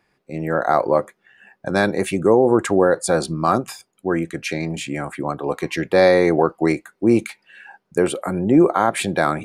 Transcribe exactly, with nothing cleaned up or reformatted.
in your Outlook. And then if you go over to where it says month, where you could change, you know, if you want to look at your day, work week, week, there's a new option down